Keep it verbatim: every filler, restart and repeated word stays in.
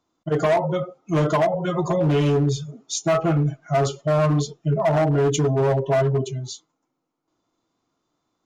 Like all, like all biblical names, Stephen has forms in all major world languages.